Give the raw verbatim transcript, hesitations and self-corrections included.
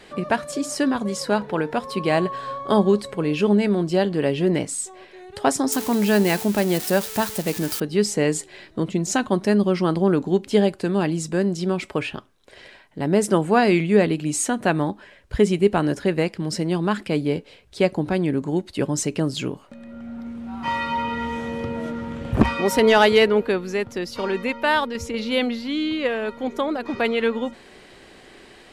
est parti ce mardi soir pour le Portugal, en route pour les Journées mondiales de la jeunesse. trois cent cinquante jeunes et accompagnateurs partent avec notre diocèse, dont une cinquantaine rejoindront le groupe directement à Lisbonne dimanche prochain. La messe d'envoi a eu lieu à l'église Saint-Amand, présidée par notre évêque, Monseigneur Marc Hayet, qui accompagne le groupe durant ces quinze jours. Monseigneur Hayet, donc vous êtes sur le départ de ces J M J, euh, content d'accompagner le groupe ?